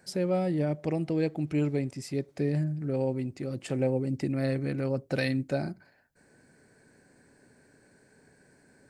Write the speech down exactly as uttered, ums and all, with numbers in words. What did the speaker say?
Se va, ya pronto voy a cumplir veintisiete, luego veintiocho, luego veintinueve, luego treinta.